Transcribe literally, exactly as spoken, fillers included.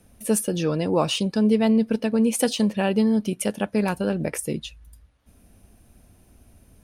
In questa stagione Washington divenne protagonista centrale di una notizia trapelata dal backstage.